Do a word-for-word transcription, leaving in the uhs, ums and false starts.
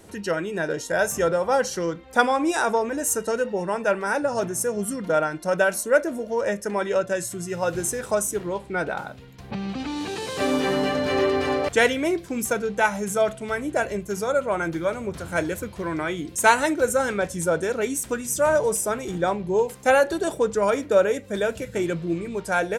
جانی نداشته است یادآور شد تمامی عوامل ستاد بحران در محل حادثه حضور دارند تا در صورت وقوع احتمالی آتش سوزی حادثه خاصی رخ ندهد. جریمه پانصد و ده هزار تومانی در انتظار رانندگان متخلف کرونایی. سرهنگ رضا همتی‌زاده رئیس پلیس راه استان ایلام گفت تردد خودروهای دارای پلاک غیر بومی متعلق